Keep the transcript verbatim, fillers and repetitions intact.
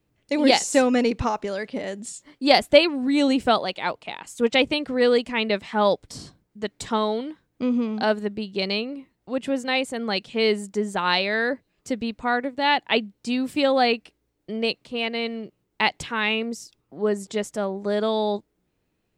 There were yes. so many popular kids. Yes, they really felt like outcasts, which I think really kind of helped the tone mm-hmm. of the beginning, which was nice, and like his desire to be part of that. I do feel like Nick Cannon at times was just a little